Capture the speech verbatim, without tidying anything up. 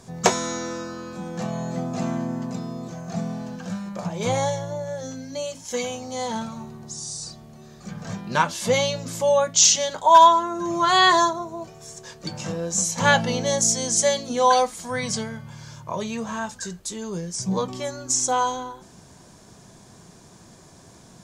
by anything else. Not fame, fortune, or wealth, because happiness is in your freezer. All you have to do is look inside.